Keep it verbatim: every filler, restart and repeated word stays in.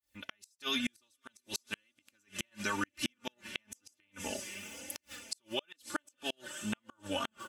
And I still use those principles today because, again, they're repeatable and sustainable. So what is principle number one?